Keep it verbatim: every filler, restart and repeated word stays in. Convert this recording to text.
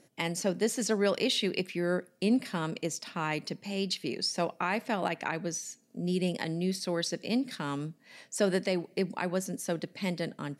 And so this is a real issue if your income is tied to page views. So I felt like I was needing a new source of income so that they it, I wasn't so dependent on